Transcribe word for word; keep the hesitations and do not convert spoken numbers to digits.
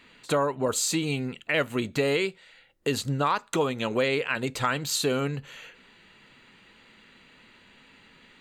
we're seeing every day is not going away anytime soon.